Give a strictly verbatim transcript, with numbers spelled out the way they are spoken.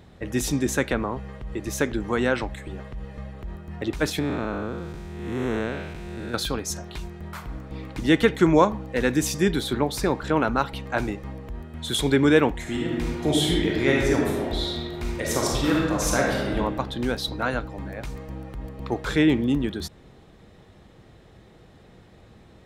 Elle dessine des sacs à main et des sacs de voyage en cuir. Elle est passionnée bien sûr les sacs. Il y a quelques mois, elle a décidé de se lancer en créant la marque Amé. Ce sont des modèles en cuir, conçus et réalisés en France. Elle s'inspire d'un sac ayant appartenu à son arrière-grand-mère pour créer une ligne de